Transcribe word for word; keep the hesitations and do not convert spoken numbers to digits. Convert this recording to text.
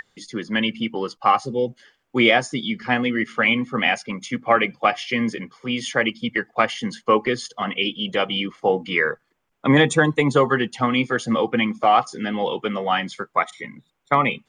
to as many people as possible. We ask that you kindly refrain from asking two-parted questions, and please try to keep your questions focused on A E W Full Gear. I'm going to turn things over to Tony for some opening thoughts, and then we'll open the lines for questions. Tony.